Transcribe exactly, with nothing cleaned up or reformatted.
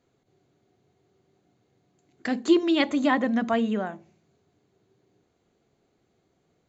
каким меня ты ядом напоила